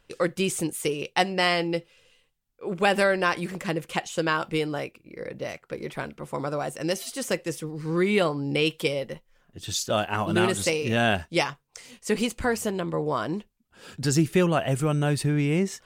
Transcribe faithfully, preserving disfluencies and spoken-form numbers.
or decency, and then whether or not you can kind of catch them out being like, you're a dick, but you're trying to perform otherwise. And this was just like this real naked it's just uh, out and lunacy. out just, yeah yeah so he's person number one. Does he feel like everyone knows who he is?